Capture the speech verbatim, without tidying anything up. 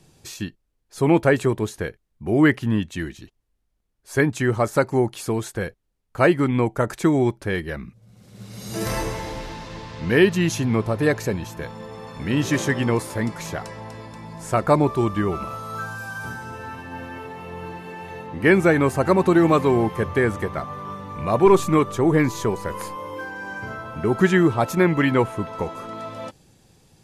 し、その隊長として貿易に従事。戦中八策を起草して海軍の拡張を提言。明治維新の立役者にして民主主義の先駆者、坂本龍馬。現在の坂本龍馬像を決定づけた幻の長編小説。ろくじゅうはちねんぶりの復刻。